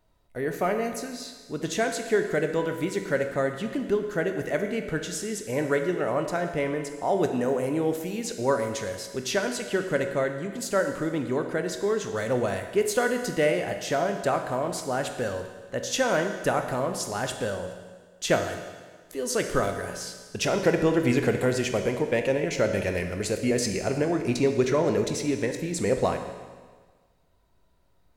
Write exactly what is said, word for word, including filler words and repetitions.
Are your finances? With the Chime Secured Credit Builder Visa credit card, you can build credit with everyday purchases and regular on-time payments, all with no annual fees or interest. With Chime Secured Credit Card, you can start improving your credit scores right away. Get started today at chime.com slash build. That's chime.com slash build. Chime. Feels like progress. The Chime Credit Builder Visa credit card is issued by Bancorp Bank N A or Stride Bank N A. Members F D I C. Out-of-network A T M withdrawal and O T C advance fees may apply.